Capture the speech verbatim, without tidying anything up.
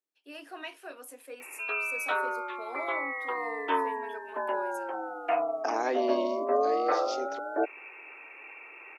E aí, como é que foi? Você fez, você só fez o ponto ou fez mais alguma coisa? Aí, aí a gente entrou